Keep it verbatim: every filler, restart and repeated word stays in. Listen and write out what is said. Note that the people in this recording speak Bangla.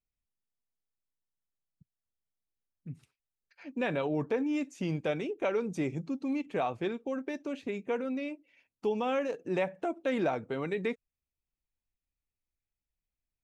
না, না, ওটা নিয়ে চিন্তা নেই, কারণ যেহেতু তুমি ট্রাভেল করবে তো সেই কারণে তোমার ল্যাপটপটাই লাগবে, মানে